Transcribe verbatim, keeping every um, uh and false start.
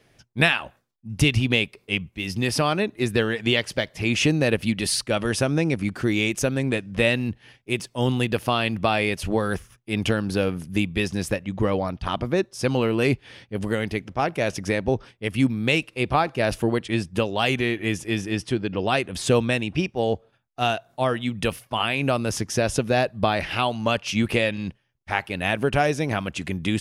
Now, did he make a business on it? Is there the expectation that if you discover something, if you create something, that then it's only defined by its worth in terms of the business that you grow on top of it? Similarly, if we're going to take the podcast example, if you make a podcast for which is delighted, is is is to the delight of so many people, uh, are you defined on the success of that by how much you can pack in advertising, how much you can do